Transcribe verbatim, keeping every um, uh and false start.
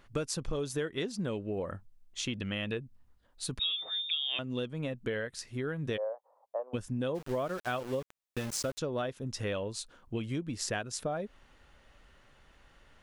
But suppose there is no war, she demanded. Suppose we're living at barracks here and there, and with no broader outlook than such a life entails, will you be satisfied?